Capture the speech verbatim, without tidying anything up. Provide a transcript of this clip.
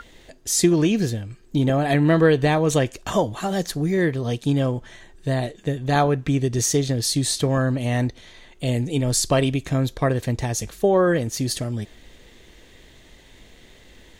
Sue leaves him, you know, and I remember that was like, oh, wow, that's weird. Like, you know, that, that, that would be the decision of Sue Storm, and, and, you know, Spidey becomes part of the Fantastic Four, and Sue Storm, like,